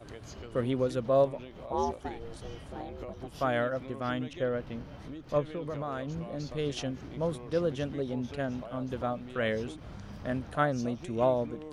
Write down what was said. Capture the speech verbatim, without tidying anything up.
for he was above all things the fire of divine charity, of sober mind and patient, most diligently intent on devout prayers, and kindly to all that